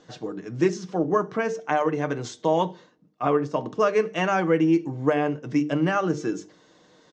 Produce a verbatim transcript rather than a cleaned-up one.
dashboard. This is for WordPress. I already have it installed. I already installed the plugin and I already ran the analysis.